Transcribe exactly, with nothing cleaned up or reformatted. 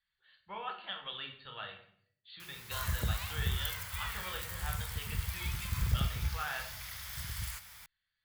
Bro, I can't relate to like shooting guns at like three a m. I can relate to having to take a dookie when I'm in class.